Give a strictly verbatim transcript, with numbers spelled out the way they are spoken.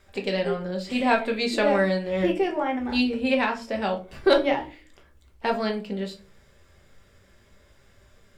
to get in on this. He'd have to be somewhere yeah, in there. He could line them up. He, he has to help. Yeah. Evelyn can just